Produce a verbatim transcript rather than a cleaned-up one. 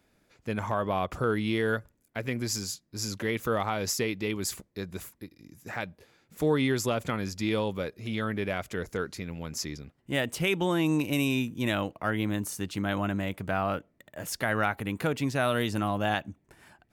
than Harbaugh per year. I think this is this is great for Ohio State. Day was had four years left on his deal, but he earned it after a thirteen and one season. Yeah, tabling any you know arguments that you might want to make about skyrocketing coaching salaries and all that.